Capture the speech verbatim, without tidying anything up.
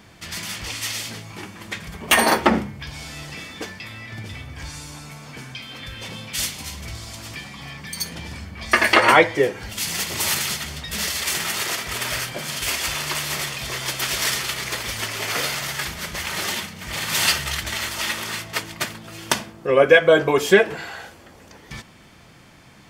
Right. We'll let that bad boy sit.